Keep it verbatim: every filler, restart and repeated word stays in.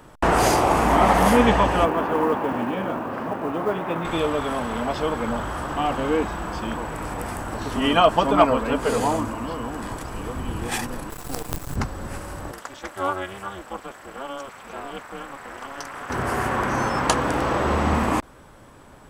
Ah, me dijo que era más seguro que viniera. No, pues yo entendí que yo creo que no, yo más seguro que no. Ah, al revés. Sí. Y nada, foto no la puesto, pero vamos. No, no, no. Si sé que va a venir, no me importa esperar a los que están esperando que vengan.